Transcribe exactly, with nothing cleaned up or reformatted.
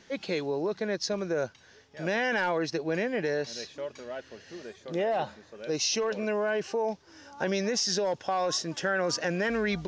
Okay, well, looking at some of the yeah. man hours that went into this. And they shortened the rifle too. They shortened yeah, the rifle, so they shortened the rifle. I mean, this is all polished internals and then re